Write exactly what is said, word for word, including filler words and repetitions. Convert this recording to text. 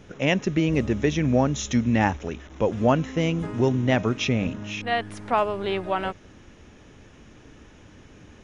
and to being a Division One student athlete. But one thing will never change. That's probably one of